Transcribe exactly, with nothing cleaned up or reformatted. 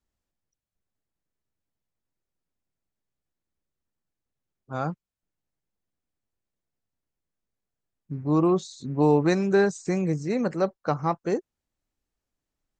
हाँ। गुरु स- गोविंद सिंह जी मतलब कहाँ पे?